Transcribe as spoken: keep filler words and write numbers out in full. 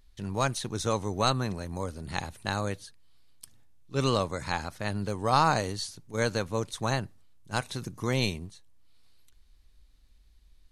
And once it was overwhelmingly more than half. Now it's little over half. And the rise, where the votes went, not to the Greens,